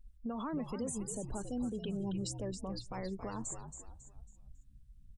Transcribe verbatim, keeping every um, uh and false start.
No harm if it isn't, said Puffin, beginning on his third most fiery glass.